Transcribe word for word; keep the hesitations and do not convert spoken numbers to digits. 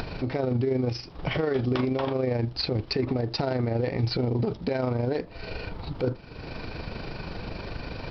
I'm kind of doing this hurriedly. Normally I'd sort of take my time at it and sort of look down at it, but